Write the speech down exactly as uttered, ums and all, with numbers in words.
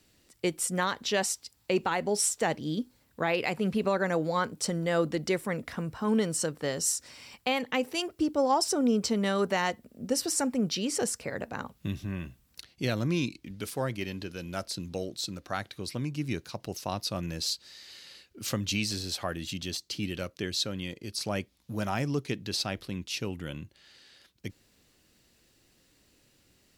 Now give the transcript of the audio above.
it's not just a Bible study, right? I think people are going to want to know the different components of this. And I think people also need to know that this was something Jesus cared about. Mm-hmm. Yeah, let me, before I get into the nuts and bolts and the practicals, let me give you a couple of thoughts on this from Jesus' heart as you just teed it up there, Sonia. It's like when I look at discipling children,